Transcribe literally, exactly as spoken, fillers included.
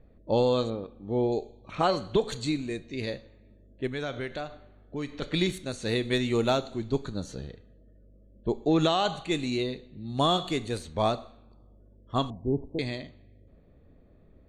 और वो हर दुख झील लेती है कि मेरा बेटा कोई तकलीफ़ न सहे, मेरी औलाद कोई दुख न सहे। तो औलाद के लिए माँ के जज्बात हम देखते हैं